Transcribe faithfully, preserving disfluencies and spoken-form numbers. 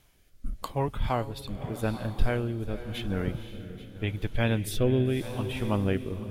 Cork harvesting is done entirely without machinery, being dependent solely on human labour.